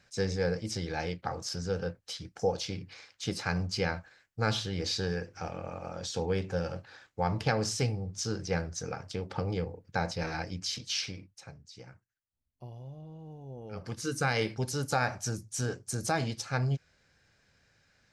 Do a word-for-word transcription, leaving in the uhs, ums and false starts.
这些一直以来保持着的体魄去去参加。那时也是呃所谓的玩票性质这样子啦，就朋友大家一起去参加。呃，哦，不自在，不自在，只只只在于参与。